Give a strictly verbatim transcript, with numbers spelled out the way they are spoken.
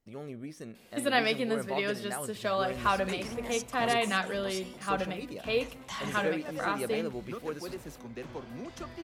the only reason reason I'm making this video is just to show like how to make the cake tie-dye, not really how to make the cake and how to make the frosting.